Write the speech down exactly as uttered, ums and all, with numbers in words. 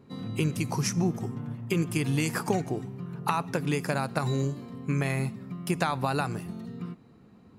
इनकी खुशबू को, इनके लेखकों को आप तक लेकर आता हूँ मैं किताब वाला में।